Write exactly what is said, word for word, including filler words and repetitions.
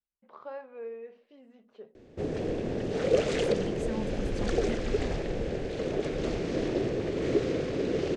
Preuve euh, physique. C'est une excellente question.